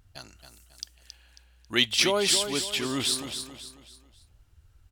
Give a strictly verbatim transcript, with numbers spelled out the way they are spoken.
Rejoice with Jerusalem.